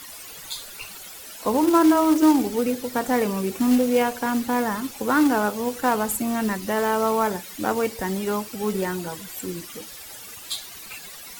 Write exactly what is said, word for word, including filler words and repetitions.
Obumma n'obuzungu buli ku katale mu bitundu bya Kampala kubanga abavubuka abasinga naddala abawala babwettanira okubulya nga busiike.